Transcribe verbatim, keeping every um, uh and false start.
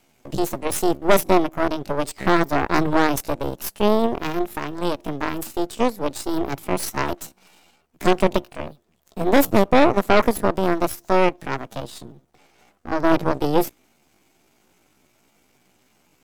He said, received wisdom according to which crowds are unwise to the extreme, and finally it combines features which seem at first sight contradictory. In this paper, the focus will be on this third provocation, although it will be useful